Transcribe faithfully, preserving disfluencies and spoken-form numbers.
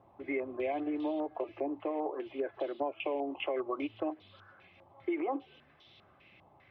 Bien de ánimo, contento, el día está hermoso, un sol bonito y bien.